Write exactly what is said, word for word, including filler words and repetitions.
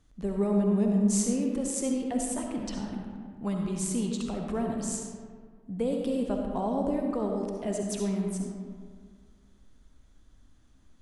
The Roman women saved the city a second time when besieged by Brennus. They gave up all their gold as its ransom.